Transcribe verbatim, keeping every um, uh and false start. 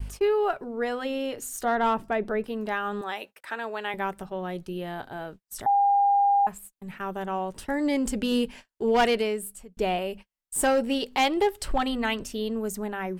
to really start off by breaking down, like, kind of when I got the whole idea of Star and how that all turned into be what it is today. So the end of twenty nineteen was when I